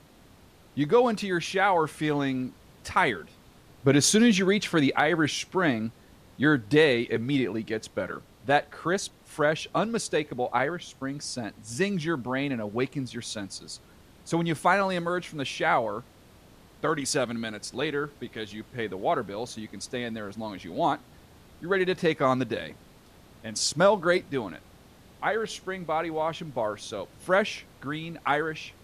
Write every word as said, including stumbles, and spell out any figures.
You go into your shower feeling tired, but as soon as you reach for the Irish Spring, your day immediately gets better. That crisp, fresh, unmistakable Irish Spring scent zings your brain and awakens your senses. So when you finally emerge from the shower, thirty-seven minutes later, because you pay the water bill so you can stay in there as long as you want, you're ready to take on the day. And smell great doing it. Irish Spring Body Wash and Bar Soap. Fresh, green, Irish,